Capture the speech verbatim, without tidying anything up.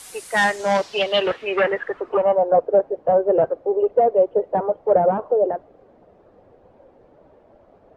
no tiene los niveles que se tienen en otros estados de la República. De hecho, estamos por abajo de la